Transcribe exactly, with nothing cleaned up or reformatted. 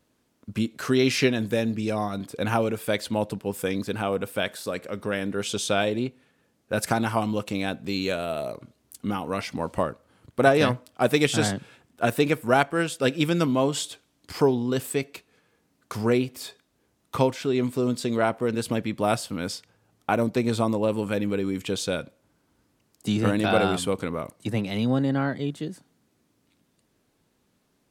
be creation and then beyond, and how it affects multiple things and how it affects like a grander society. That's kind of how I'm looking at the uh, Mount Rushmore part. But I, you okay. know, I think it's just, right. I think if rappers, like even the most prolific, great, culturally influencing rapper, and this might be blasphemous, I don't think is on the level of anybody we've just said. Do you or think, anybody um, we've spoken about. Do you think anyone in our ages?